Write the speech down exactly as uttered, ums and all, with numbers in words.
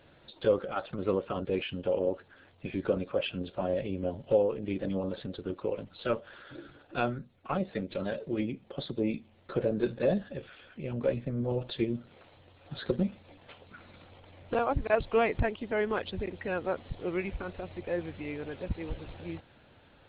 doug at mozilla foundation dot org if you've got any questions via email, or indeed anyone listening to the recording. So um, I think, Janet, we possibly could end it there if you haven't got anything more to ask of me. No, I think that's great. Thank you very much. I think uh, that's a really fantastic overview, and I definitely want to use